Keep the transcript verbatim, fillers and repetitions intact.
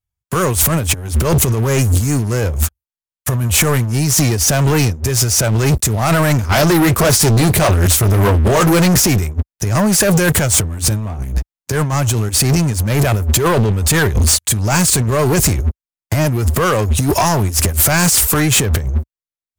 Burroughs Furniture is built for the way you live. From ensuring easy assembly and disassembly to honoring highly requested new colors for their award-winning seating, they always have their customers in mind. Their modular seating is made out of durable materials to last and grow with you. And with Burrow, you always get fast, free shipping.